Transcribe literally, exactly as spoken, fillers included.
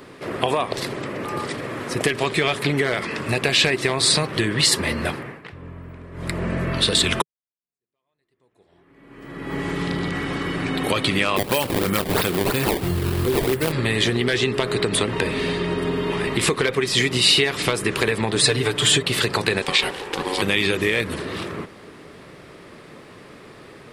Au revoir. C'était le procureur Klinger. Natacha était enceinte de huit semaines. Ça, c'est le con. Je crois qu'il y a un rapport pour le meurtre de ta beau-père. Mais je n'imagine pas que Thompson le paie. Il faut que la police judiciaire fasse des prélèvements de salive à tous ceux qui fréquentaient Natacha. Analyse A D N.